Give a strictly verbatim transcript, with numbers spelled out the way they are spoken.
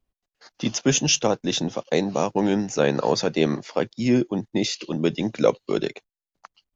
Die zwischenstaatlichen Vereinbarungen seien außerdem fragil und nicht unbedingt glaubwürdig.